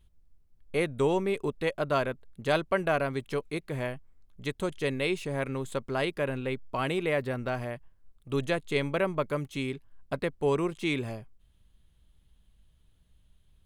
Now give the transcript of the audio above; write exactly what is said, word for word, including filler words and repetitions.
ਇਹ ਦੋ ਮੀਂਹ ਉੱਤੇ ਅਧਾਰਤ ਜਲ ਭੰਡਾਰਾਂ ਵਿੱਚੋਂ ਇੱਕ ਹੈ, ਜਿੱਥੋਂ ਚੇਨਈ ਸ਼ਹਿਰ ਨੂੰ ਸਪਲਾਈ ਕਰਨ ਲਈ ਪਾਣੀ ਲਿਆ ਜਾਂਦਾ ਹੈ, ਦੂਜਾ ਚੇਂਬਰਮਬਕਮ ਝੀਲ ਅਤੇ ਪੋਰੂਰ ਝੀਲ ਹੈ।